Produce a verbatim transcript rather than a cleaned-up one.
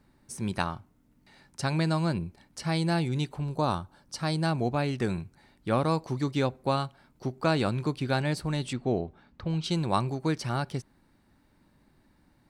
있습니다. 장매넝은 차이나 유니콤과 차이나 모바일 등 여러 국유기업과 국가 연구기관을 손에 쥐고 통신 왕국을 장악했습니다.